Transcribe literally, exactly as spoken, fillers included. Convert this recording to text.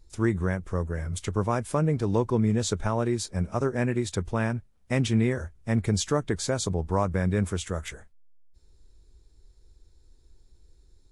three grant programs to provide funding to local municipalities and other entities to plan, engineer, and construct accessible broadband infrastructure.